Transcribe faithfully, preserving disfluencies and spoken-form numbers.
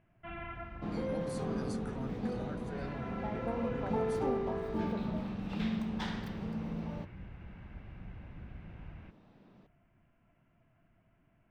He also has chronic heart failure and chronic obstructive.